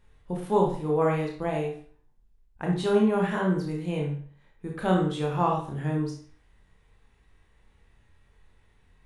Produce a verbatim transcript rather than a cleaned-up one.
Hold forth your warriors brave, and join your hands with him who comes your hearth and homes.